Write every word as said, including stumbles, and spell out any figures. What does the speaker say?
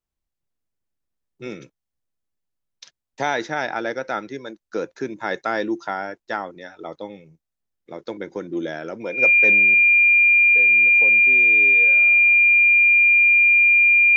อืมใช่ใช่อะไรก็ตามที่มันเกิดขึ้นภายใต้ลูกค้าเจ้าเนี้ยเราต้องเราต้องเป็นคนดูแลแล้วเหมือนกับเป็นเป็นคนที่เอ่อ